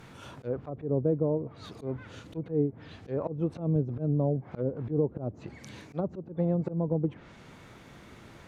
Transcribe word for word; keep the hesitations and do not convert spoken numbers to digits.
papierowego. Tutaj odrzucamy zbędną biurokrację. Na co te pieniądze mogą być